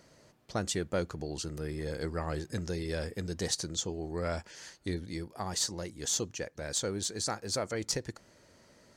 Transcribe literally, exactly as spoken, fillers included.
plenty of bokables in the uh, arise in the uh, in the distance, or uh, you you isolate your subject there. So is is that is that very typical?